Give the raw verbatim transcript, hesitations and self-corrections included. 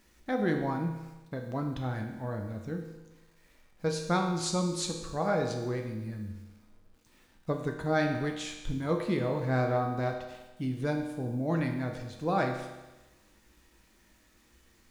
Everyone, at one time or another, has found some surprise awaiting him, of the kind which Pinocchio had on that eventful morning of his life.